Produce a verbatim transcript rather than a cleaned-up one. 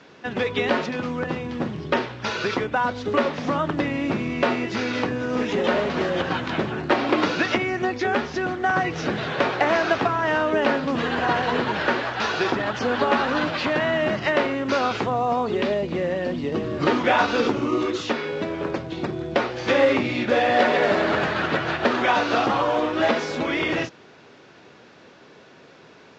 And begin to ring. The good vibes flow from me to you, yeah, yeah. The evening turns to night, and the fire and moonlight. The dance of all who came before, yeah, yeah, yeah. Who got the hooch, baby? Who got the only sweetest?